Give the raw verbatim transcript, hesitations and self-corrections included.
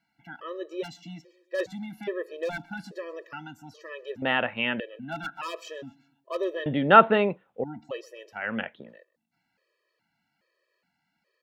on the D S Gs. Guys, do me a favor if you know, post it down in the comments. Let's try and give Matt a hand and another option other than do nothing or replace the entire mech unit.